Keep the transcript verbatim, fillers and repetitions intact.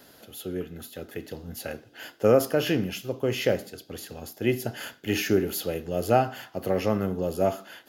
— с уверенностью ответил инсайдер. «Тогда скажи мне, что такое счастье?» — спросила австрийца, прищурив свои глаза, отраженные в глазах